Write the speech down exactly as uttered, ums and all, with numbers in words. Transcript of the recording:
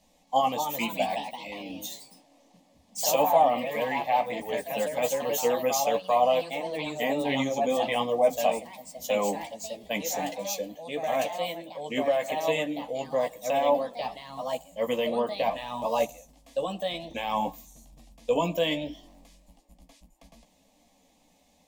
honest, honest feedback, feedback, and so far I'm very happy with their customer service, their product, and their usability on their website. So, thanks, Centession. New brackets in, new brackets in, old brackets out. I like it. Everything worked out. I like it. The one thing now, the one thing.